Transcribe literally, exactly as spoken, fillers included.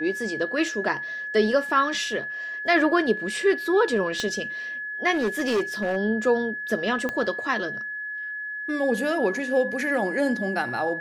于自己的归属感的一个方式。那如果你不去做这种事情，那你自己从中怎么样去获得快乐呢？嗯，我觉得我追求不是这种认同感吧，我